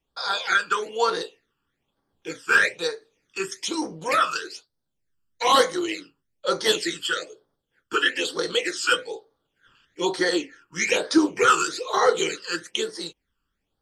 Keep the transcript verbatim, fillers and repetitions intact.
I, I don't want it. The fact that it's two brothers arguing against each other. Put it this way, make it simple. Okay, we got two brothers arguing against each